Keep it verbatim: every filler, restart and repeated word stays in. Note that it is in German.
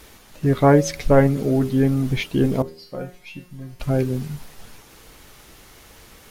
Die Reiskleinodien bestehen aus zwei verschiedenen Teilen.